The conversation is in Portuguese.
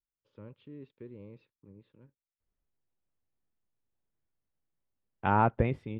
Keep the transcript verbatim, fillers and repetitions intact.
Bastante experiência com isso, né? Ah, tem sim.